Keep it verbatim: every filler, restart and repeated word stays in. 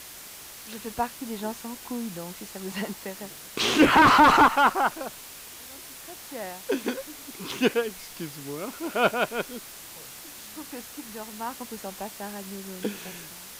Je fais partie des gens sans couilles, donc si ça vous intéresse. J'en suis très fière. Excuse-moi. Je trouve que ce type de remarque, on peut s'en passer à Radio Zone.